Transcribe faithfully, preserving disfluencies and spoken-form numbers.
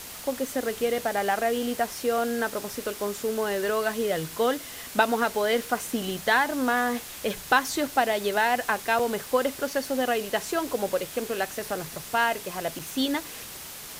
que se requiere para la rehabilitación a propósito del consumo de drogas y de alcohol. Vamos a poder facilitar más espacios para llevar a cabo mejores procesos de rehabilitación, como por ejemplo el acceso a nuestros parques, a la piscina,